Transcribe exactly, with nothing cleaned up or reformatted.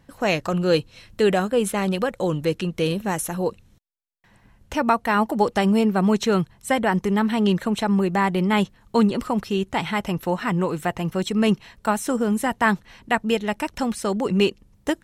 khỏe con người, từ đó gây ra những bất ổn về kinh tế và xã hội. Theo báo cáo của Bộ Tài nguyên và Môi trường, giai đoạn từ năm hai nghìn không trăm mười ba đến nay, ô nhiễm không khí tại hai thành phố Hà Nội và Thành phố Hồ Chí Minh có xu hướng gia tăng, đặc biệt là các thông số bụi mịn, tức